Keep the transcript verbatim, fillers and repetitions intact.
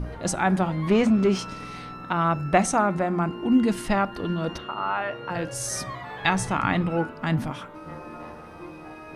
Es ist einfach wesentlich äh, besser, wenn man ungefärbt und neutral als erster Eindruck einfach